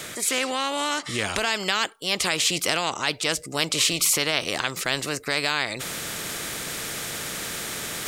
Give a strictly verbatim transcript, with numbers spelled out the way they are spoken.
to say Wawa, yeah. but I'm not anti-Sheetz at all. I just went to Sheetz today. I'm friends with Greg Iron.